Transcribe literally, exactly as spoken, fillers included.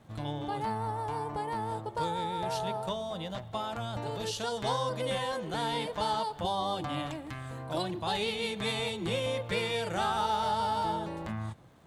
Вышли кони на парад, вышел в огненной попоне конь по имени Пират.